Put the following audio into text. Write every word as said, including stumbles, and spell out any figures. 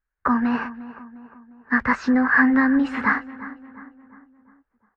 ごめん、私の判断ミスだ。